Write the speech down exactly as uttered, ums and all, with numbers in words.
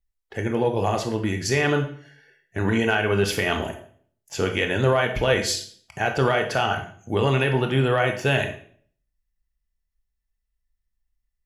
taken to a local hospital to be examined, and reunited with his family. So again, in the right place, at the right time, willing and able to do the right thing.